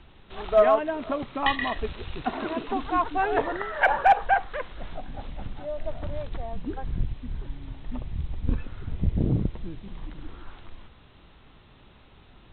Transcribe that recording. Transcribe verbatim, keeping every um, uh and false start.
Ya lan tavuk sağım mahvettik. Çok kafayı bunu. Yolda buraya geldi. Bak.